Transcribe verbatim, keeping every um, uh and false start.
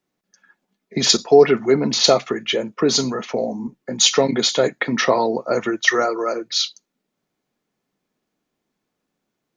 He supported women's suffrage and prison reform and stronger state control over its railroads.